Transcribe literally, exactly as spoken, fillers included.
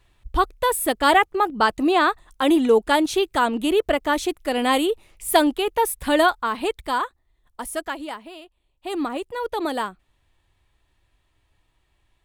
फक्त सकारात्मक बातम्या आणि लोकांची कामगिरी प्रकाशित करणारी संकेतस्थळं आहेत का असं काही आहे हे माहीत नव्हतं मला.